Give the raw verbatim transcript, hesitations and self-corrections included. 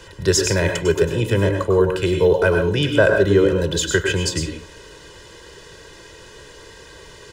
disconnect with an Ethernet cord cable. I will leave that video in the description so you